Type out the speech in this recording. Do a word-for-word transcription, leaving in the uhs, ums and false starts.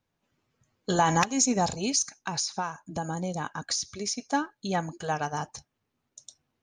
L'anàlisi de risc es fa de manera explícita i amb claredat.